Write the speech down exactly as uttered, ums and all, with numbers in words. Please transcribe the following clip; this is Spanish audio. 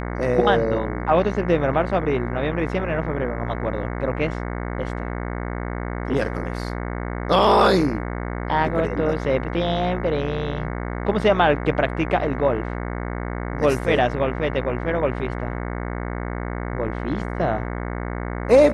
¿Cuándo? Eh, Agosto, septiembre, marzo, abril, noviembre, diciembre, enero, febrero, no me acuerdo. Creo que es este. Miércoles. ¡Ay! Agosto, septiembre. ¿Cómo se llama el que practica el golf? Este. Golferas, golfete, golfero, golfista. Golfista. ¡Eh!